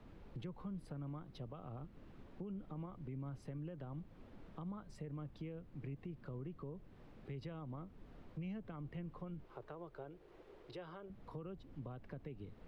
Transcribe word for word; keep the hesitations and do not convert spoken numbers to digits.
ᱡᱚᱠᱷᱚᱱ ᱥᱟᱱᱟᱢᱟᱜ ᱪᱟᱵᱟᱜᱼᱟ, ᱩᱱ ᱟᱢᱟᱜ ᱵᱤᱢᱟ ᱥᱮᱢᱞᱮᱫᱟᱢ ᱟᱢᱟᱜ ᱥᱮᱨᱢᱟᱠᱤᱭᱟᱹ ᱵᱨᱤᱛᱛᱤ ᱠᱟᱹᱣᱰᱤ ᱠᱚ ᱵᱷᱮᱡᱟ ᱟᱢᱟ, ᱱᱤᱦᱟᱹᱛ ᱟᱢ ᱴᱷᱮᱱ ᱠᱷᱚᱱ ᱦᱟᱛᱟᱣ ᱟᱠᱟᱱ ᱡᱟᱦᱟᱱ ᱠᱷᱚᱨᱚᱪ ᱵᱟᱫ ᱠᱟᱛᱮ ᱜᱮ ᱾